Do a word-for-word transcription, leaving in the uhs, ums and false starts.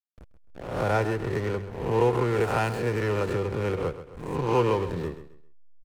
പരാജയപ്പെട്ടെങ്കിലും റോബോയുടെ ഫാൻസിനെതിരെയുള്ള ചെറുത്തുനിൽപ്പ് football ലോകത്തിൽ